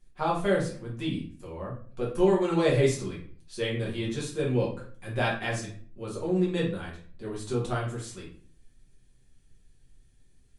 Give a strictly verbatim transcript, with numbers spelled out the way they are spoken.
How fares it with thee, Thor? But Thor went away hastily, saying that he had just then woke, and that as it was only midnight, there was still time for sleep.